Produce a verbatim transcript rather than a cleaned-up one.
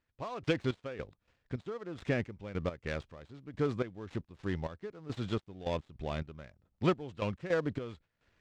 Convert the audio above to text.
Politics has failed. Conservatives can't complain about gas prices because they worship the free market, and this is just the law of supply and demand. Liberals don't care because